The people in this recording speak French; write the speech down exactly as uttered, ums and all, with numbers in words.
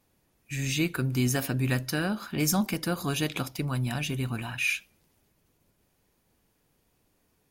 Jugés comme des affabulateurs, les enquêteurs rejettent leurs témoignages et les relâchent.